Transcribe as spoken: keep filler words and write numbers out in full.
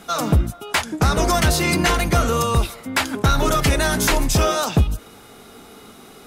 어, 아무거나 신나는 걸로 아무렇게나 춤춰.